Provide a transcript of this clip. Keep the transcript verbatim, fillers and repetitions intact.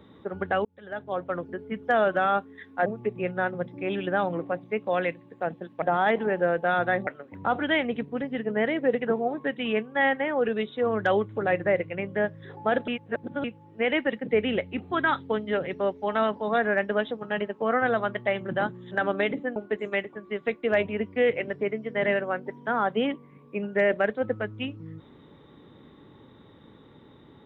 ரொம்ப டவுட்ல தான் கால் பண்ண சித்தா தான் அதுக்கு என்னன்னு மற்ற கேள்வியில தான் அவங்களுக்கு ஃபர்ஸ்டே கால் எடுத்து கன்சல்ட் பண்ண ஆயுர்வேதா தான் தான் பண்ணுவேன். அப்படிதான் இன்னைக்கு புரிஞ்சிருக்கு நிறைய பேருக்கு இந்த ஹோமியோபதி என்னன்னு ஒரு விஷயம் டவுட்ஃபுல் ஆயிட்டு தான் இருக்கு. இந்த மருத்துவ நிறைய பேருக்கு தெரியல. இப்போதான் கொஞ்சம் இப்போ போன போக ரெண்டு வருஷம் முன்னாடி இந்த கொரோனால வந்த டைம்ல தான் நம்ம மெடிசன் ஹோமியோபதி மெடிசன்ஸ் எஃபெக்டிவ் ஆயிட்டு இருக்கு என்ன தெரிஞ்சு நிறைய பேர் வந்துட்டு தான் அதே இந்த மருத்துவத்தை பத்தி